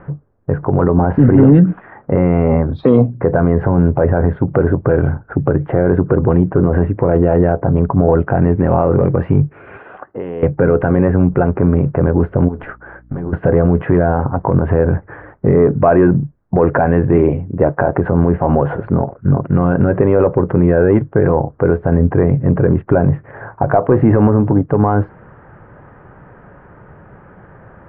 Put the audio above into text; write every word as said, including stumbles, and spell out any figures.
es como lo más frío. Uh-huh. Eh, sí. Que también son paisajes súper, súper, súper chéveres, súper bonitos. No sé si por allá ya también como volcanes nevados o algo así. Eh, pero también es un plan que me, que me gusta mucho. Me gustaría mucho ir a, a conocer eh, varios volcanes de, de acá que son muy famosos. No, no, no, no he tenido la oportunidad de ir, pero, pero están entre, entre mis planes. Acá pues sí somos un poquito más